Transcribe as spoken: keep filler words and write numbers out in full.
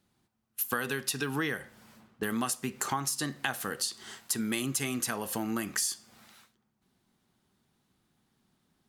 Further to the rear, there must be constant efforts to maintain telephone links.